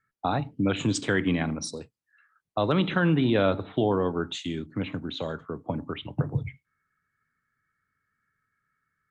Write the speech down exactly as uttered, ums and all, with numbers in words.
Aye. Motion is carried unanimously. Uh, let me turn the, uh, the floor over to Commissioner Broussard for a point of personal privilege.